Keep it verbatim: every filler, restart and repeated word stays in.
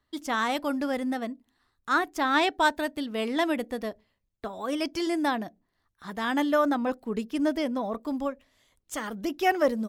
ചായ കൊണ്ടുവരുന്നവൻ ആ ചായപാത്രത്തിൽ വെള്ളമെടുത്തത് ടോയ്ലറ്റിൽ നിന്നാണ്. അതാണല്ലോ നമ്മൾ കുടിക്കുന്നത് എന്ന് ഓർക്കുമ്പോൾ ഛർദ്ദിക്കാൻ വരുന്നു.